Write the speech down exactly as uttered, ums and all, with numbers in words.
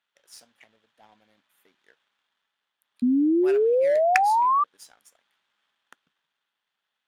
some kind of a dominant figure. Why don't we hear it just so you know what this sounds like?